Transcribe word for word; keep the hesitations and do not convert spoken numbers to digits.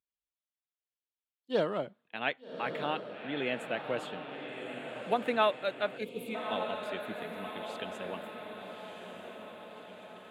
Yeah, right. And I, I can't really answer that question. One thing I'll, uh, if, if you, oh, obviously a few things. I'm not just going to say one thing.